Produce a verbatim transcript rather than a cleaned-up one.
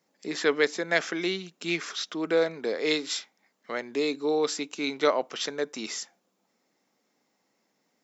It's a give student the edge when they go seeking job opportunities.